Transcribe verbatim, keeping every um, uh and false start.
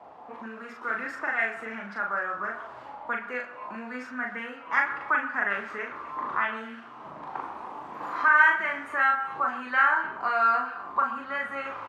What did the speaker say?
Movies produce करायचे ह्यांच्याबरोबर, पण ते मूवीजमध्ये ॲक्ट पण करायचे. आणि हा त्यांचा पहिला पहिलं जे